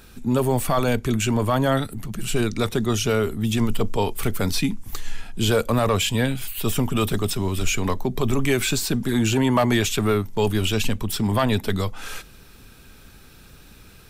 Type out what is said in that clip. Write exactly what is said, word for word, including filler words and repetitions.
nową falę pielgrzymowania. Po pierwsze dlatego, że widzimy to po frekwencji, że ona rośnie w stosunku do tego, co było w zeszłym roku. Po drugie, wszyscy pielgrzymi mamy jeszcze w połowie września podsumowanie tego